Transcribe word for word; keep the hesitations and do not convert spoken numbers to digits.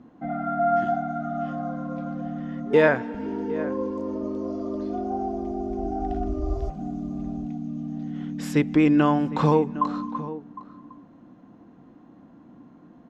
Yeah. Sipping on coke.